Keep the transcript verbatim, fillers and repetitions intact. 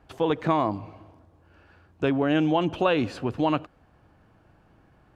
fully come. They were in one place with one accord.